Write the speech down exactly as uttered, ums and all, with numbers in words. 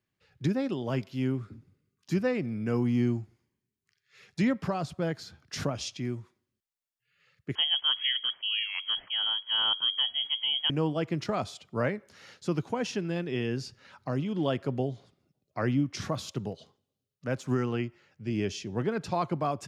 Do they like you? Do they know you? Do your prospects trust you? Because know, like, and trust, right? So the question then is, are you likable? Are you trustable? That's really the issue. We're going to talk about